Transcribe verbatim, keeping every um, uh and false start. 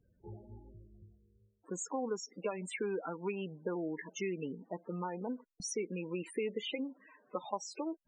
The school is going through a rebuild journey at the moment, certainly refurbishing the hostel.